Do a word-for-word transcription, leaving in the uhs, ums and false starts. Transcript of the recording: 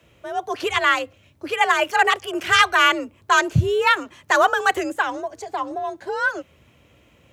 ไม่ว่ากูคิดอะไรกูคิดอะไรก็เรานัดกินข้าวกันตอนเที่ยงแต่ว่ามึงมาถึงสองสองโมงครึ่ง